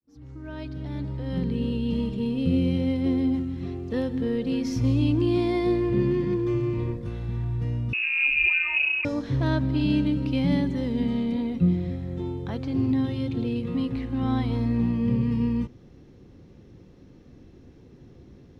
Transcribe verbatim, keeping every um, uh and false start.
Bright and early here, the birdies singing, so happy together. I didn't know you'd leave me crying.